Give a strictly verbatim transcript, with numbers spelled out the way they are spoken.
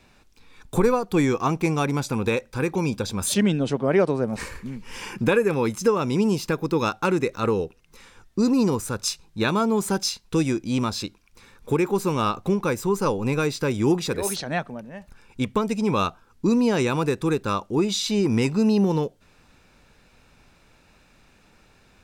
これはという案件がありましたのでタレコミいたします。市民の諸君ありがとうございます、うん、誰でも一度は耳にしたことがあるであろう海の幸山の幸という言い回し、これこそが今回捜査をお願いしたい容疑者です。容疑者ね、あくまでね。一般的には海や山で採れた美味しい恵み物